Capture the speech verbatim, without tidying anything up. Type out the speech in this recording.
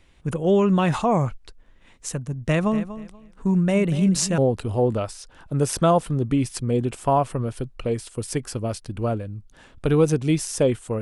with all my heart, said the devil, devil who made himself to hold us, and the smell from the beasts made it far from a fit place for six of us to dwell in, but it was at least safe for